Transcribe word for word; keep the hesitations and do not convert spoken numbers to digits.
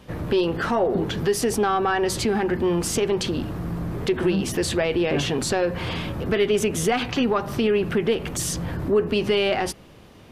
being cold. This is now minus two hundred seventy degrees, this radiation. Yeah. So, but it is exactly what theory predicts would be there as